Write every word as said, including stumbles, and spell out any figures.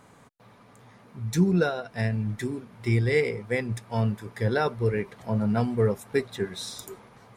Dula and Dele went on to collaborate on a number of pictures.